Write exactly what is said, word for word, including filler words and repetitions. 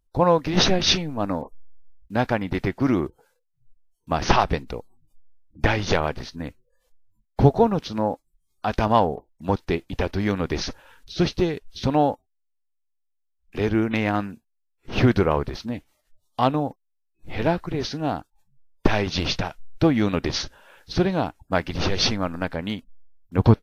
このギリシャ神話の中に出てくる、まあ、サーペント、大蛇はですね、ここのつの頭を持っていたというのです。そして、そのレルネアンヒュードラをですね、あのヘラクレスが退治したというのです。それが、まあ、ギリシャ神話の中に残っ